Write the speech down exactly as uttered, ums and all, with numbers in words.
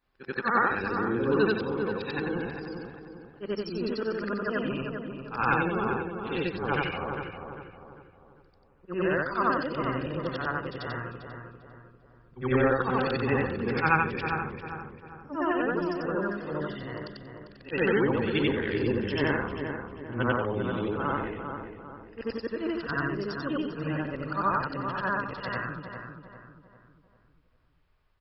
You were confident in the target. You were confident in the target. That was so fortunate. They will be here in the town, not only you I. It's the fifth time this week we have been caught in the target town.